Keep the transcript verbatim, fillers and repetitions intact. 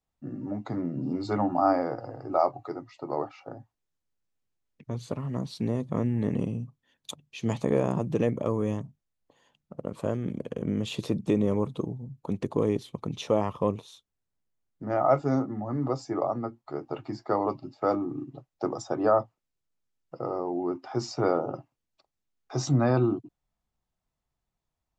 ممكن ينزلوا معايا يلعبوا كده، مش تبقى وحشة يعني. بس الصراحة أنا حاسس إن هي كمان يعني مش محتاجة حد لعب أوي يعني. أنا فاهم. مشيت الدنيا برضو، كنت كويس، ما كنتش واقع خالص. يعني عارف المهم بس يبقى عندك تركيز كده وردة فعل تبقى سريعة. آه، وتحس تحس إن هي